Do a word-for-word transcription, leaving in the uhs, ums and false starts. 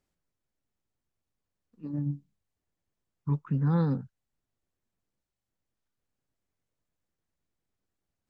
음, 그렇구나.